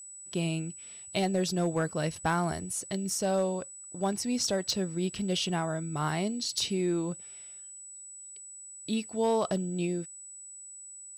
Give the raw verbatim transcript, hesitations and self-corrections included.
and there's no work-life balance. And so once we start to recondition our mind to equal a new